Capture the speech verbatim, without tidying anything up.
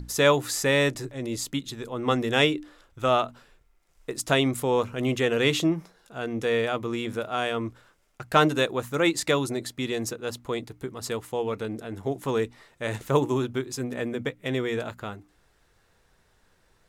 himself said in his speech on Monday night that it's time for a new generation, and uh, I believe that I am a candidate with the right skills and experience at this point to put myself forward and, and hopefully uh, fill those boots in, in the any way that I can.